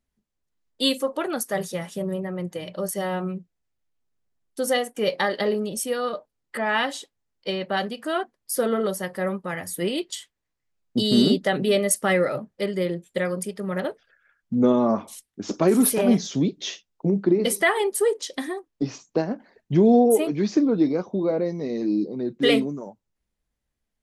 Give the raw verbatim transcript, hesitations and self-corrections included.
Y fue por nostalgia, genuinamente. O sea, mm, tú sabes que al, al inicio Crash eh, Bandicoot solo lo sacaron para Switch y Ujú. también Spyro, el del dragoncito morado. No, ¿Spyro estaba en Sí, Switch? ¿Cómo crees? está en Switch, ajá, Está. Yo, sí, yo ese lo llegué a jugar en el, en el Play Play. uno.